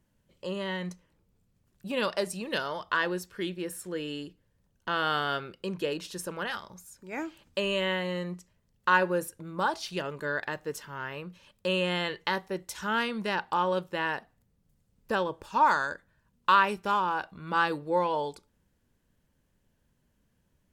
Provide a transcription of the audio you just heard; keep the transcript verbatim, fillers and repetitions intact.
And, you know, as you know, I was previously um, engaged to someone else. Yeah. And I was much younger at the time. And at the time that all of that fell apart, I thought my world